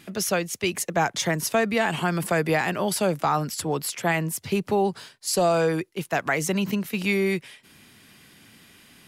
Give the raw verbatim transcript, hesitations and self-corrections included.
episode speaks about transphobia and homophobia and also violence towards trans people. So if that raised anything for you,